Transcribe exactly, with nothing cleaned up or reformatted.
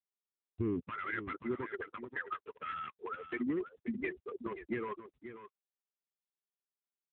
Mm. Para ver el partido porque pensamos que es una cosa fuera de serie y esto, no quiero, no quiero